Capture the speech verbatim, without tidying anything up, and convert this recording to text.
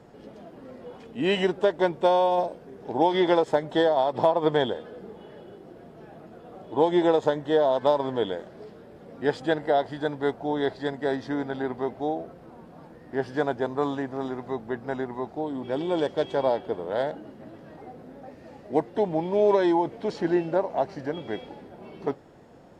ಈಗಿರ್ತಕ್ಕಂಥ ರೋಗಿಗಳ ಸಂಖ್ಯೆಯ ಆಧಾರದ ಮೇಲೆ ರೋಗಿಗಳ ಸಂಖ್ಯೆಯ ಆಧಾರದ ಮೇಲೆ ಎಷ್ಟು ಜನಕ್ಕೆ ಆಕ್ಸಿಜನ್ ಬೇಕು, ಎಷ್ಟು ಜನಕ್ಕೆ ಐ ಸಿ ಯುನಲ್ಲಿ ಇರಬೇಕು, ಎಷ್ಟು ಜನ ಜನರಲ್ ಇದರಲ್ಲಿ ಇರಬೇಕು, ಬೆಡ್ನಲ್ಲಿ ಇರಬೇಕು, ಇವನ್ನೆಲ್ಲ ಲೆಕ್ಕಾಚಾರ ಹಾಕಿದ್ರೆ ಒಟ್ಟು ಮುನ್ನೂರ ಐವತ್ತು ಸಿಲಿಂಡರ್ ಆಕ್ಸಿಜನ್ ಬೇಕು.